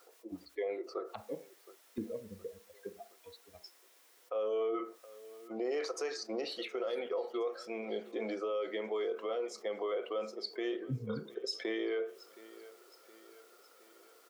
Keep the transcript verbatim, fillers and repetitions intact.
Das ist gerne gezeigt. Ach doch? Ist auch ausgewachsen. Äh, nee, tatsächlich nicht. Ich bin eigentlich aufgewachsen in dieser Game Boy Advance, Game Boy Advance S P, mhm. S P